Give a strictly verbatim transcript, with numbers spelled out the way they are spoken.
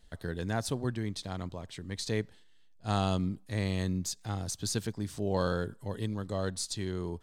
record. And that's what we're doing tonight on Black Shirt Mixtape. Um, and uh, specifically for, or in regards to